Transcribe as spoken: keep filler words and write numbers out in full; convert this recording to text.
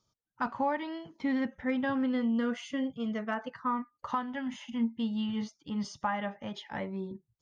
According to the predominant notion in the Vatican, condoms shouldn't be used in spite of H I V.